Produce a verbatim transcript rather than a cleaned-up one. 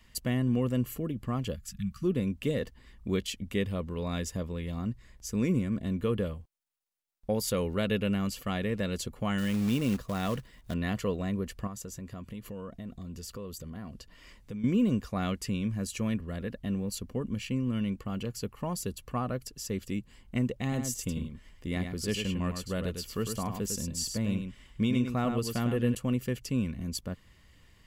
span more than forty projects, including Git, which GitHub relies heavily on, Selenium, and Godot. Also, Reddit announced Friday that it's acquiring Meaning Cloud, a natural language processing company, for an undisclosed amount. The Meaning Cloud team has joined Reddit and will support machine learning projects across its product, safety, and ads, ads team. team. The, the acquisition, acquisition marks Reddit's, Reddit's first office in Spain. Spain. Meaning Cloud was founded in twenty fifteen and spe-